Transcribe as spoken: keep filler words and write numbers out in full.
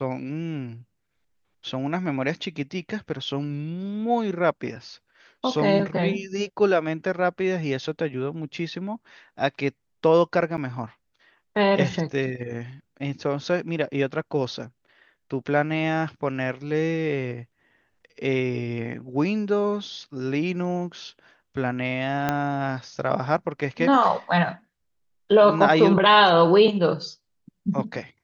Son, son unas memorias chiquiticas, pero son muy rápidas. Ok, Son ok. ridículamente rápidas y eso te ayuda muchísimo a que todo carga mejor. Perfecto. Este, entonces, mira, y otra cosa, tú planeas ponerle eh, Windows, Linux, planeas trabajar, porque es que No, bueno, lo mm, hay un... acostumbrado, Windows. Ok,